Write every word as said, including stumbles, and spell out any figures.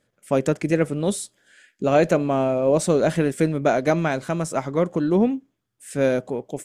فايتات كتيرة في النص، لغاية اما وصلوا لاخر الفيلم بقى جمع الخمس احجار كلهم في ق-